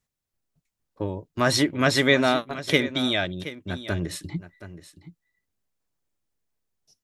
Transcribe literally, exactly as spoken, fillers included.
こう、まじ、真面目な検品屋になったんですね。